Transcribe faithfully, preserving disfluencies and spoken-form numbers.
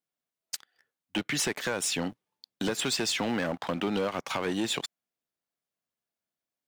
Depuis sa création, l'association met un point d'honneur à travailler sur